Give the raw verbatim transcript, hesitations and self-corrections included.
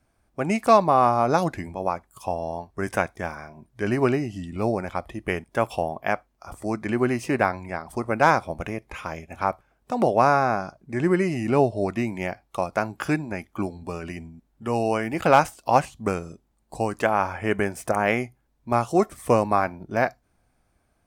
วันนี้ก็มาเล่าถึงประวัติของบริษัทอย่าง Delivery Hero นะครับที่เป็นเจ้าของแอป Food Delivery ชื่อดังอย่าง Foodpanda ของประเทศไทยนะครับต้องบอกว่า Delivery Hero Holding เนี่ยก่อตั้งขึ้นในกรุงเบอร์ลินโดยนิโคลัส ออสเบิร์ก โคจา เฮเบนสไตน์ มาร์คุส เฟอร์มันและ